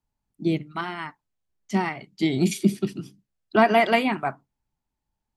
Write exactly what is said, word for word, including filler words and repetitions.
เย็นมากใช่จริงแล้วและและอย่างแบบ